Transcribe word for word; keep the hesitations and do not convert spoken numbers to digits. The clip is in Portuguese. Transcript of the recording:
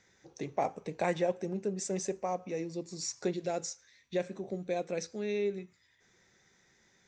Tem papo, tem cardeal que tem muita ambição em ser papa, e aí os outros candidatos já ficam com o pé atrás com ele.